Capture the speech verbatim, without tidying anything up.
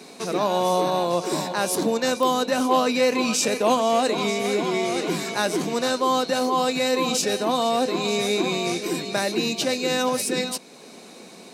از خانواده های ریشه داری، از خانواده های ریشه داری، ملیکه حسین